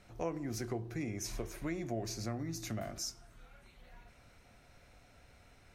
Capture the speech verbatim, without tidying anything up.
a musical piece for three voices or instruments.